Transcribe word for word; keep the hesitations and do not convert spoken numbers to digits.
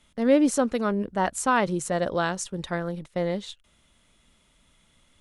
There may be something on that side, he said at last, when Tarling had finished.